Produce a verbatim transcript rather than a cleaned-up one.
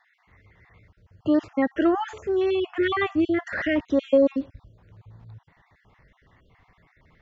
Песня «Трус не играет в хоккей».